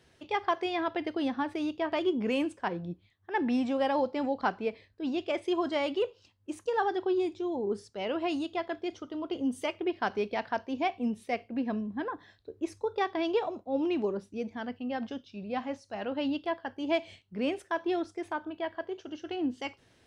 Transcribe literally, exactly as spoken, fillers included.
ये क्या खाते हैं यहाँ पे, देखो यहाँ से ये क्या खाएगी, ग्रेन्स खाएगी, है ना, बीज वगैरह होते हैं वो खाती है, तो ये कैसी हो जाएगी। इसके अलावा देखो ये जो स्पैरो है ये क्या करती है, छोटे मोटे इंसेक्ट भी खाती है, क्या खाती है, इंसेक्ट भी हम, है ना, तो इसको क्या कहेंगे, ओमनीवोरस। ये ध्यान रखेंगे आप, जो चिड़िया है स्पैरो है ये क्या खाती है, ग्रेन्स खाती है, उसके साथ में क्या खाती है, छोटे छोटे इंसेक्ट